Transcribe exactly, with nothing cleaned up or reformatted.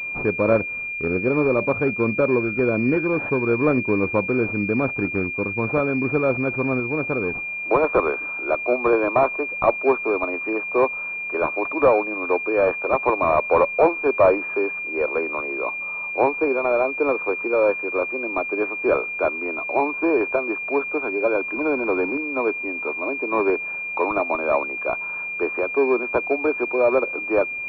separar el grano de la paja y contar lo que queda negro sobre blanco en los papeles de Maastricht. El corresponsal en Bruselas, Nacho Hernández, buenas tardes. Buenas tardes. La cumbre de Maastricht ha puesto de manifiesto que la futura Unión Europea estará formada por once países y el Reino Unido. once irán adelante en la referida a la legislación en materia social. También once están dispuestos a llegar al primero de enero de mil novecientos noventa y nueve con una moneda única. Pese a todo, en esta cumbre se puede hablar de